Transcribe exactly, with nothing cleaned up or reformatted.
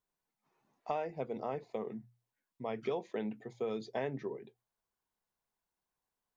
I have an iPhone. My girlfriend prefers Android.